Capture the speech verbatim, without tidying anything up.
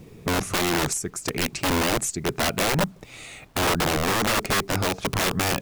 roughly six to eighteen months to get that done. And we're going to relocate the health department